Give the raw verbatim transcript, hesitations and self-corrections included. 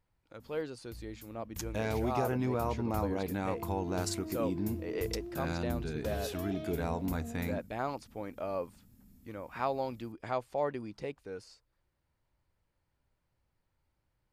A players association will not be doing their uh, job. We got a new album sure out right now paid. called Last Look so at Eden. It, it comes and, down to uh, that. It's a really good album, I think. That balance point of, you know, how long do, how far do we take this?